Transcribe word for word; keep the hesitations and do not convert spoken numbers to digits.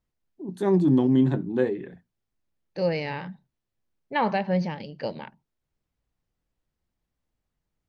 这样子农民很累耶。对呀、那我再分享一个嘛，